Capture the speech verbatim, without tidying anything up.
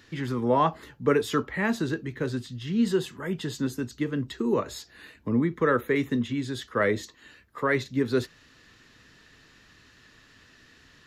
teachers of the law, but it surpasses it because it's Jesus' righteousness that's given to us. When we put our faith in Jesus Christ, Christ gives us